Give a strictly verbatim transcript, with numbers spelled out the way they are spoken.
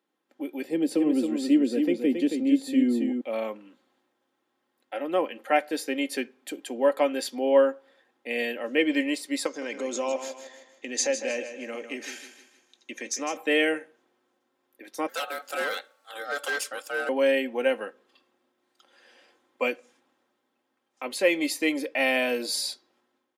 with, with him and some him of his some receivers, receivers, I think they I think just they need just to, need to um, I don't know, in practice they need to, to, to work on this more, and or maybe there needs to be something that goes off in his head that, you know, if if it's not there, if it's not there, away, whatever. But I'm saying these things as